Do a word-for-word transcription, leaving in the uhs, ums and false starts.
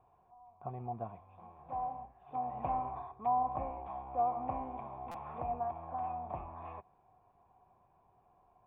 dans les mandarins. Manger, dormir, tous les matins.